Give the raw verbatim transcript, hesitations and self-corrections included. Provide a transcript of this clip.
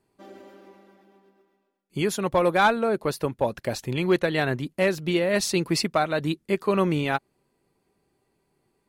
Io sono Paolo Gallo e questo è un podcast in lingua italiana di S B S in cui si parla di economia.